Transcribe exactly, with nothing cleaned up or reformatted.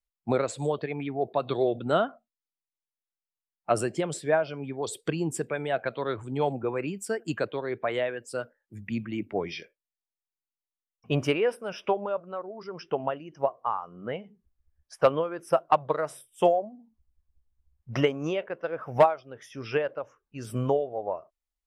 Мы рассмотрим его подробно, а затем свяжем его с принципами, о которых в нем говорится и которые появятся в Библии позже. Интересно, что мы обнаружим, что молитва Анны становится образцом для некоторых важных сюжетов из Нового